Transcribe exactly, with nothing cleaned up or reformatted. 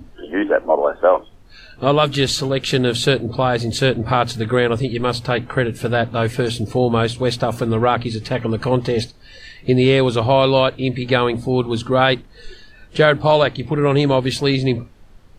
to use that model ourselves. I loved your selection of certain players in certain parts of the ground. I think you must take credit for that, though, first and foremost. Westhuff and the ruck, his attack on the contest in the air was a highlight. Impey going forward was great. Jared Polak, you put it on him, obviously. He's an